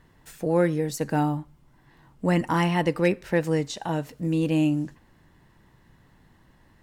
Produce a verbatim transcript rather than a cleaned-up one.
four years ago when I had the great privilege of meeting